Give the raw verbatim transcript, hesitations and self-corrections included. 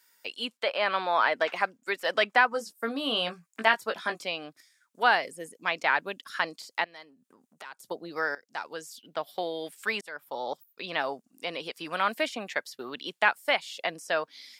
eat the animal. I'd like have like that was for me. That's what hunting was. Is my dad would hunt, and then that's what we were. That was the whole freezer full, you know. And if he went on fishing trips, we would eat that fish. And so